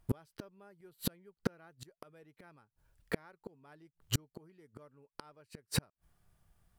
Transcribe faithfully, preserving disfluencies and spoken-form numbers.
वास्तवमा यो संयुक्त राज्य अमेरिकामा कारको मालिक जो कोहीले गर्नु आवश्यक छ।